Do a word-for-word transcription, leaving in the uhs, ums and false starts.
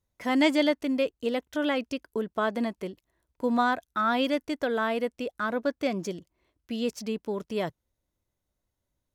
ഘനജലത്തിന്റെ electrolytic ഉൽപ്പാദനത്തിൽ Kumar ആയിരത്തിതൊള്ളായിരത്തിഅറുപത്തിഅഞ്ചിൽ PhD പൂർത്തിയാക്കി.